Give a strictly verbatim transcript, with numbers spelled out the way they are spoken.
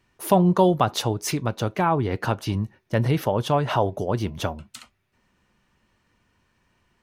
風高物燥切勿在郊野吸煙，引起火災後果嚴重